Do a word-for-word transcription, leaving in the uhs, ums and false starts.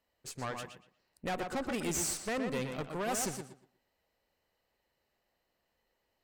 margin. Now the company is spending aggressive